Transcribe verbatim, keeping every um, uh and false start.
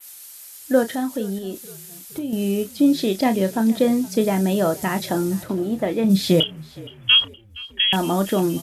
洛川会议对于军事战略方针虽然没有达成统一的认识，某种